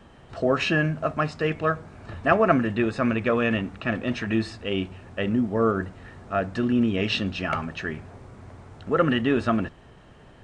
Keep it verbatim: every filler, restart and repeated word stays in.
portion of my stapler. Now what I'm going to do is I'm going to go in and kind of introduce a, a new word, uh, delineation geometry. What I'm going to do is I'm going to